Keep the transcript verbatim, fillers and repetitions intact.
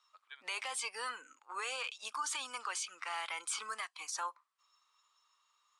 내가 지금 왜 이곳에 있는 것인가 란 질문 앞에서